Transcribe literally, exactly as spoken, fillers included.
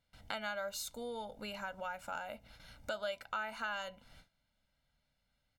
And at our school, we had Wi-Fi. But, like, I had